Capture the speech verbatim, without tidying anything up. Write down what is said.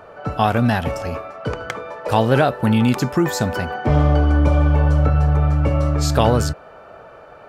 automatically. Call it up when you need to prove something. Scala's